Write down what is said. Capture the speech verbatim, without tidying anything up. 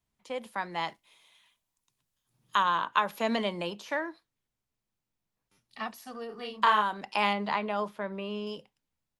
from that, uh, our feminine nature. Absolutely. Um, and I know for me,